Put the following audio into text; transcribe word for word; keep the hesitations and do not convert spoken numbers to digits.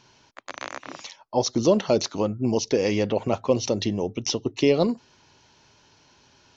Aus Gesundheitsgründen musste er jedoch nach Konstantinopel zurückkehren.